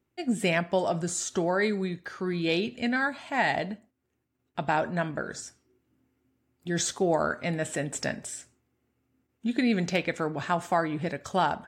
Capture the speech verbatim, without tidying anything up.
Example of the story we create in our head about numbers. Your score in this instance. You can even take it for how far you hit a club.